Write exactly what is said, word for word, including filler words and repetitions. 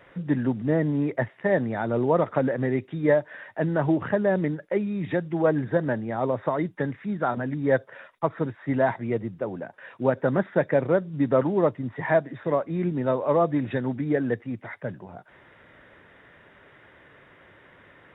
اللبناني الثاني على الورقة الأمريكية أنه خلا من أي جدول زمني على صعيد تنفيذ عملية حصر السلاح بيد الدولة، وتمسك الرد بضرورة انسحاب إسرائيل من الأراضي الجنوبية التي تحتلها.